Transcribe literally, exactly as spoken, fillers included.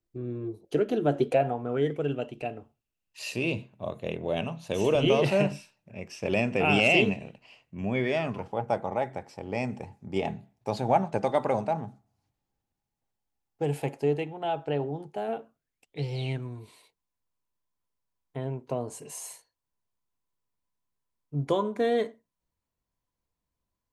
Mm, creo que el Vaticano, me voy a ir por el Vaticano. Sí, ok, bueno, seguro Sí, entonces. Excelente, ah, sí. bien, muy bien, respuesta correcta, excelente, bien. Entonces, bueno, te toca preguntarme. Perfecto, yo tengo una pregunta. em, entonces, ¿dónde